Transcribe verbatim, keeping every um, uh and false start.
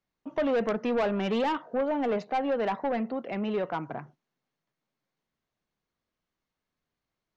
El Polideportivo Almería juega en el Estadio de la Juventud Emilio Campra.